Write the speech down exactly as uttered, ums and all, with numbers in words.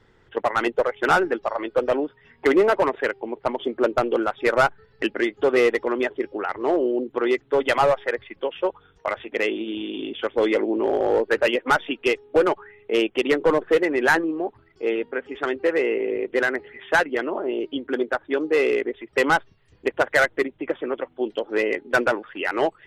nuestro Parlamento Regional, del Parlamento Andaluz, que vinieron a conocer cómo estamos implantando en la Sierra el proyecto de, de economía circular, ¿no? Un proyecto llamado a ser exitoso. Ahora, si queréis, os doy algunos detalles más, y que, bueno, eh, querían conocer en el ánimo eh, precisamente de, de la necesaria, ¿no? Eh, implementación de, de sistemas de estas características en otros puntos de, de Andalucía, ¿no?